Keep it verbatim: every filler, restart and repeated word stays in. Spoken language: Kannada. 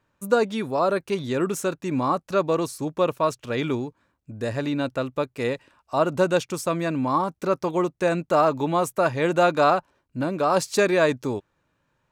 ಹೊಸ್ದಾಗಿ ವಾರಕ್ಕೆ ಎರ್ಡು ಸರ್ತಿ ಮಾತ್ರ ಬರೋ ಸೂಪರ್ಫಾಸ್ಟ್ ರೈಲು ದೆಹಲಿನ ತಲ್ಪಕ್ಕೆ ಅರ್ಧದಷ್ಟು ಸಮ್ಯನ್ ಮಾತ್ರ ತಗೊಳುತ್ತೆ ಅಂತ ಗುಮಾಸ್ತ ಹೇಳ್ದಾಗ ನಂಗ್ ಆಶ್ಚರ್ಯ ಆಯ್ತು.